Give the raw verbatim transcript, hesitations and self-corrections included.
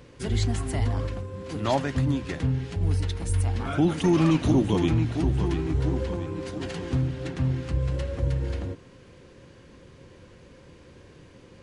Pozorišna scena. Nove knjige. Muzička scena. Kulturni krugovi.